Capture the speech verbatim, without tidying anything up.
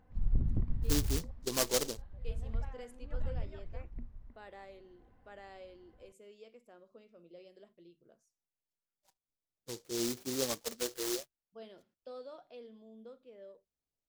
Sí, sí, yo me acuerdo. Que hicimos tres tipos de galleta para el, para el, ese día que estábamos con mi familia viendo las películas. Ok, sí, yo me acuerdo de ese día. Bueno, todo el mundo quedó